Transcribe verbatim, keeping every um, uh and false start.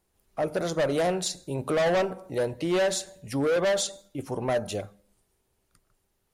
Altres variants inclouen llenties, jueves i formatge.